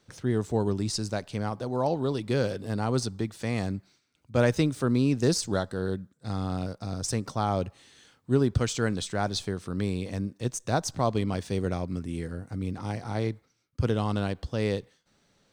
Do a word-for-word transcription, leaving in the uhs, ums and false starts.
three or four releases that came out that were all really good, and I was a big fan. But I think for me, this record, uh, uh, Saint Cloud, really pushed her in the stratosphere for me, and it's that's probably my favorite album of the year. I mean, I, I put it on and I play it